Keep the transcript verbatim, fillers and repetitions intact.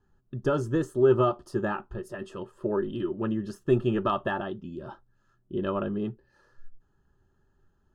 does this live up to that potential for you when you're just thinking about that idea? You know what I mean?